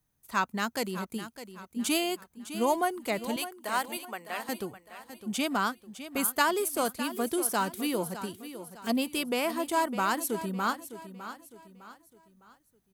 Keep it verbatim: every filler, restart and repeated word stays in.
સ્થાપના કરી હતી, જે એક રોમન કેથોલિક ધાર્મિક મંડળ હતું, જેમાં પિસ્તાલીસોથી વધુ સાધ્વીઓ હતી અને તે બે હજાર બાર સુધીમાં